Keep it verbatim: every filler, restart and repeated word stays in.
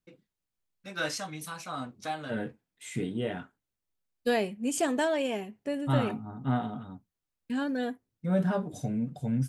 那个橡皮擦上沾了血液啊。对，你想到了耶，对对啊对。啊啊啊啊！然后呢？因为它红红